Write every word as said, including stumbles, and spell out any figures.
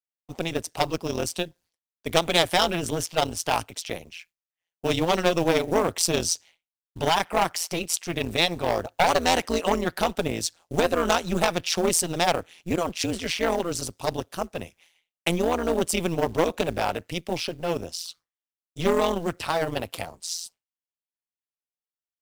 company that's publicly listed. The company I founded is listed on the stock exchange. Well, you want to know the way it works is BlackRock, State Street, and Vanguard automatically own your companies, whether or not you have a choice in the matter. You don't choose your shareholders as a public company. And you want to know what's even more broken about it? People should know this. Your own retirement accounts.